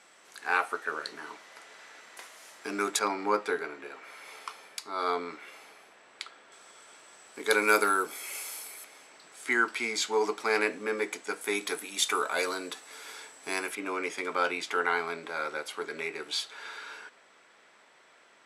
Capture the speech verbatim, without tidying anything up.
Africa right now. And no telling what they're going to do. Um, they got another fear piece, will the planet mimic the fate of Easter Island? And if you know anything about Easter Island, uh, that's where the natives